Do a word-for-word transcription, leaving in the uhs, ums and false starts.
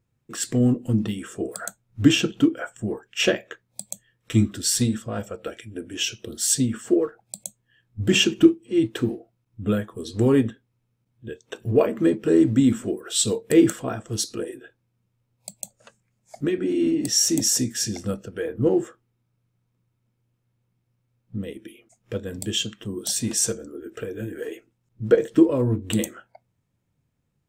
pawn on d four. Bishop to f four, check. King to c five, attacking the bishop on c four. Bishop to a two. Black was worried that white may play b four, so a five was played. Maybe c six is not a bad move. Maybe. But then bishop to c seven will be played anyway. Back to our game.